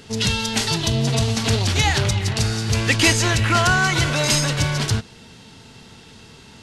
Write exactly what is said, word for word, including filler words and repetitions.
Yeah, the kids are crying.